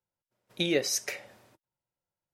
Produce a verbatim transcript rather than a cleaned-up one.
Iesk.